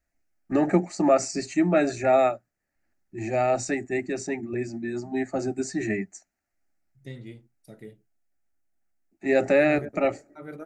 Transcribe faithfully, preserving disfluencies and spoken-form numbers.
Não que eu costumasse assistir, mas já já aceitei que ia ser inglês mesmo e fazer desse jeito. Entendi, saquei. E Na até verdade, para na verdade